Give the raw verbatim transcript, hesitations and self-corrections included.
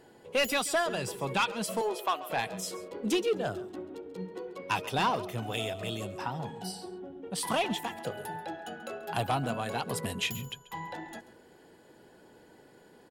Here at your service for Darkness Falls Fun Facts. Did you know a cloud can weigh a million pounds? A strange fact of it. I wonder why that was mentioned.